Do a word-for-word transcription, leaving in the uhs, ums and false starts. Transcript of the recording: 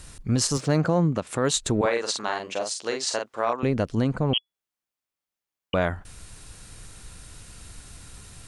Missus Lincoln, the first to weigh this man justly, said proudly that Lincoln where